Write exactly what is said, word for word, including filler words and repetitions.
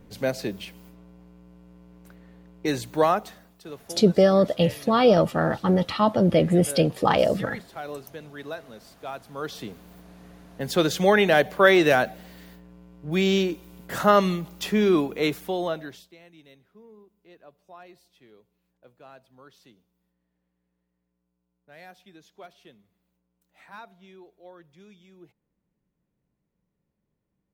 This message is brought to the to build a flyover on the top of the existing flyover. The series title has been Relentless, God's Mercy. And so this morning I pray that we come to a full understanding in who it applies to of God's mercy. And I ask you this question: have you or do you